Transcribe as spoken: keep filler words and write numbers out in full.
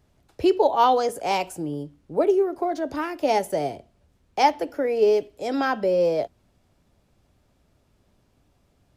People always ask me, where do you record your podcast at? At the crib, in my bed.